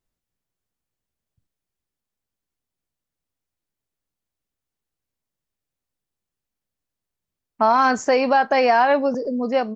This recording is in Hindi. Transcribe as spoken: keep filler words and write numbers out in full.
हाँ सही बात है यार, मुझे मुझे अब